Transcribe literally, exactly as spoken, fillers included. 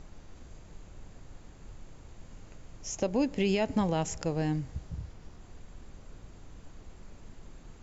с тобой приятно ласковое